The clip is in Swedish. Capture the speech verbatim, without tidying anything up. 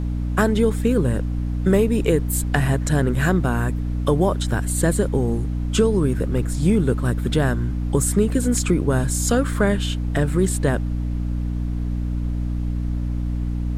And you'll feel it. Maybe it's a head-turning handbag, a watch that says it all, jewelry that makes you look like the gem, or sneakers and streetwear so fresh every step.